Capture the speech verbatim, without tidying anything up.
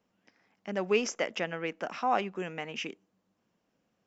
and the waste that generated how are you going to manage it